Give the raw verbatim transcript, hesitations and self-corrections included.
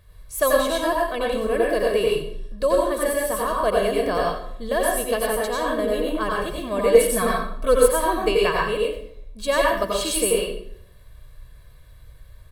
संशोधक आणि धोरणकर्ते दोन हजार सहा पर्यंत लस विकासाच्या नवीन आर्थिक मॉडेल्सना प्रोत्साहन देत आहेत, ज्यात बक्षिसे